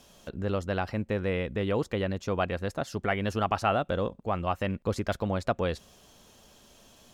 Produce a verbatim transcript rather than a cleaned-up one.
de los de la gente de, de Yoast, que ya han hecho varias de estas. Su plugin es una pasada, pero cuando hacen cositas como esta, pues